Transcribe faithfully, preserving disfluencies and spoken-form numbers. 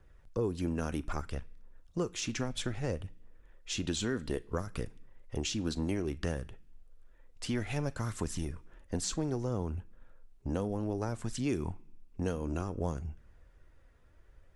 Oh, you naughty Pocket! Look, she drops her head. She deserved it, Rocket, and she was nearly dead. To your hammock off with you, and swing alone. No one will laugh with you, no, not one.